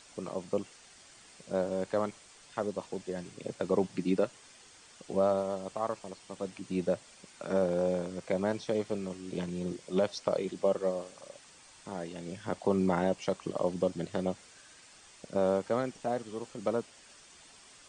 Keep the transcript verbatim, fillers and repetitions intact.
يكون افضل. آه كمان حابب اخد يعني تجارب جديدة واتعرف على ثقافات جديدة. آه كمان شايف انه ال- يعني اللايف ستايل بره يعني هكون معاه بشكل افضل من هنا. آه كمان انت عارف ظروف البلد